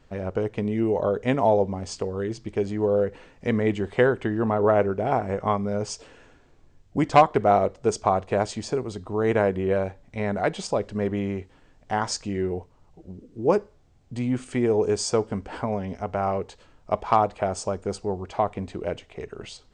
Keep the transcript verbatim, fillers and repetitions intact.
Epic, and you are in all of my stories because you are a major character. You're my ride or die on this. We talked about this podcast. You said it was a great idea, and I'd just like to maybe ask you, what do you feel is so compelling about a podcast like this where we're talking to educators?